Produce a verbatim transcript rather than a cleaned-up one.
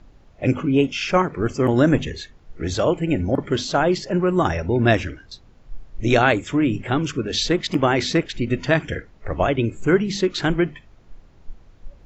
and create sharper thermal images, resulting in more precise and reliable measurements. The i three comes with a sixty by sixty detector, providing thirty-six hundred